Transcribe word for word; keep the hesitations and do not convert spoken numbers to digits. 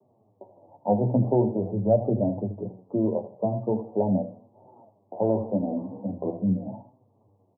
As a composer, he represented the school of Franco Flemish polyphony in Bohemia.